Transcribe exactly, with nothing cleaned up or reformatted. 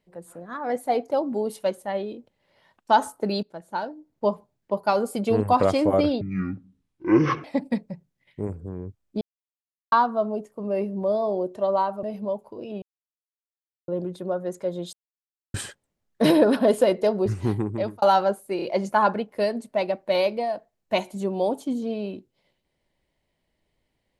assim, ah, vai sair teu bucho, vai sair tuas tripas, sabe? Por, por causa assim, de um Hum, pra fora. cortezinho. Uhum. Trollava muito com meu irmão, eu trollava meu irmão com isso. Eu lembro de uma vez que a gente vai sair teu bucho. Eu falava assim, a gente tava brincando de pega-pega perto de um monte de